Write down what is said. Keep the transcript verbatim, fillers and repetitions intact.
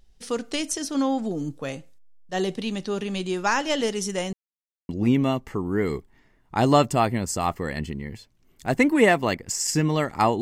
Le fortezze sono ovunque, dalle prime torri medievali alle residenze. Lima, Peru. I love talking with software engineers. I think we have like similar outlook